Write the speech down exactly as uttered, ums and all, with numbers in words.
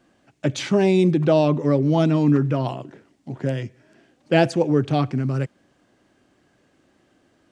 a trained dog or a one-owner dog, okay? That's what we're talking about.